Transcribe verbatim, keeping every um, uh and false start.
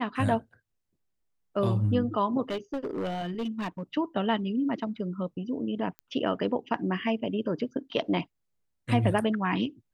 nào khác đâu. À, Ừ, nhưng ờm, có một cái sự ờ, linh hoạt một chút, đó là nếu như mà trong trường hợp ví dụ như là chị ở cái bộ phận mà hay phải đi tổ chức sự kiện này, hay phải ừm, ra bên ngoài ấy,